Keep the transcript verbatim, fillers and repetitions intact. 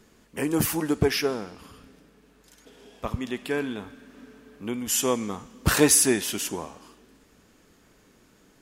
Il y a une foule de pécheurs, parmi lesquels nous nous sommes pressés ce soir.